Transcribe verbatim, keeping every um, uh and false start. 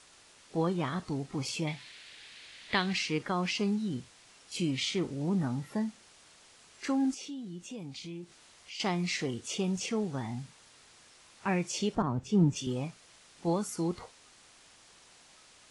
伯牙独不宣。当时高深意，举世无能分。终期一见之，山水千秋闻。尔其宝境节，博俗土。